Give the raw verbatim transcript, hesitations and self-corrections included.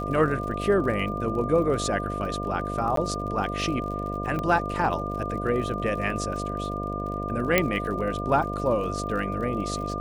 In order to procure rain, the Wagogo sacrificed black fowls, black sheep, and black cattle at the graves of dead ancestors, and the rainmaker wears black clothes during the rainy season.